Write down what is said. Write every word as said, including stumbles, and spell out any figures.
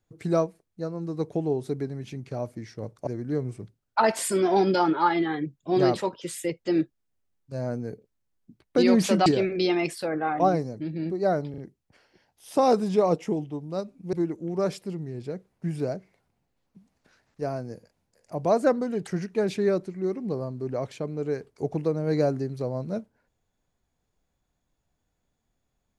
pilav yanında da kola olsa benim için kafi şu an. Biliyor musun? Açsın ondan, aynen. Onu Ya çok hissettim. yani benim Yoksa için da ya. kim bir yemek söylerdim. Aynen. Hı hı. Bu yani sadece aç olduğumdan ve böyle uğraştırmayacak. Güzel. Yani a, bazen böyle çocukken şeyi hatırlıyorum da ben böyle akşamları okuldan eve geldiğim zamanlar